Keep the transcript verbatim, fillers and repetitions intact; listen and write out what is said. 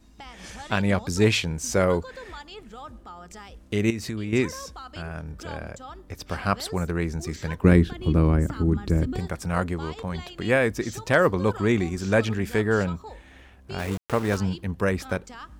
any opposition. So it is who he is, and uh, it's perhaps one of the reasons he's been a great, although I, I would uh, think that's an arguable point. But yeah, it's, it's a terrible look, really. He's a legendary figure, and uh, he probably hasn't embraced that